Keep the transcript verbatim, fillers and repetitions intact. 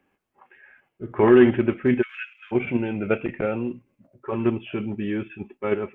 According to the predominant notion in the Vatican, condoms shouldn't be used in spite of